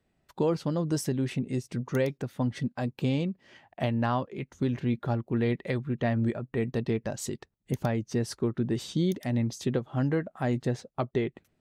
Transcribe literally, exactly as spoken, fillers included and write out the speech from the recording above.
Of course, one of the solution is to drag the function again, and now it will recalculate every time we update the data sheet. If I just go to the sheet and instead of one hundred, I just update